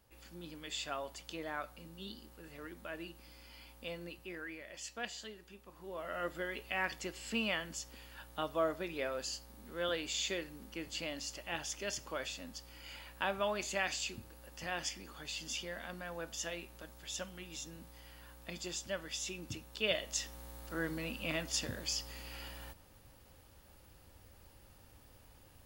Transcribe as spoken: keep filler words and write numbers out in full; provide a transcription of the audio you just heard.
for me and Michelle to get out and meet with everybody in the area, especially the people who are, are very active fans of our videos. Really should get a chance to ask us questions. I've always asked you to ask me questions here on my website, but for some reason I just never seem to get very many answers.